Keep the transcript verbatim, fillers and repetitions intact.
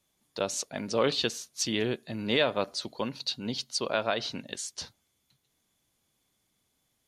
dass ein solches Ziel in näherer Zukunft nicht zu erreichen ist.